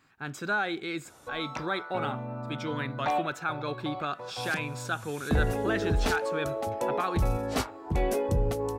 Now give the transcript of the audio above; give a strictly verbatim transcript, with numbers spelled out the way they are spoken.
And today it is a great honour to be joined by former Town goalkeeper Shane Supple. It is a pleasure to chat to him about his...